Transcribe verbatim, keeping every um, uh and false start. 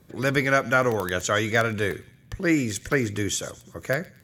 living it up dot org. That's all you got to do. Please, please do so, okay?